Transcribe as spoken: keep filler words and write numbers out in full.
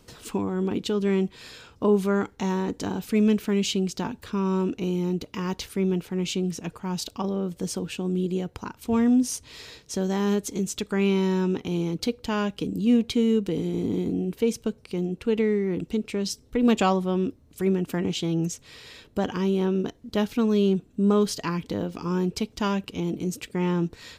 for my children over at uh, freeman furnishings dot com and at Freeman Furnishings across all of the social media platforms. So that's Instagram and TikTok and YouTube and Facebook and Twitter and Pinterest, pretty much all of them, Freeman Furnishings. But I am definitely most active on TikTok and Instagram.